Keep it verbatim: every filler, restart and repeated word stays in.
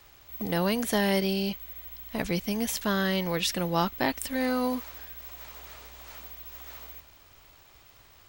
No anxiety. Everything is fine. We're just going to walk back through.